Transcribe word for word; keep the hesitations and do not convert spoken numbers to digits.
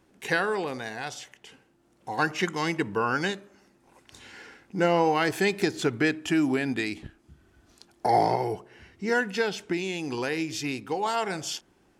Carolyn asked, "Aren't you going to burn it?" "No, I think it's a bit too windy." "Oh, you're just being lazy. Go out and